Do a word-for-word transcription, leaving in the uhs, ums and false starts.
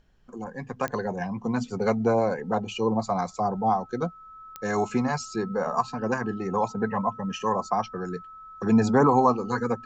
لا انت بتاكل غدا، يعني ممكن ناس بتتغدى بعد الشغل مثلا على الساعه اربعة او كده. آه، وفي ناس ب- اصلا غداها بالليل، هو اصلا بيرجع متاخر من الشغل على الساعه عشرة بالليل، فبالنسبه له هو ده الغدا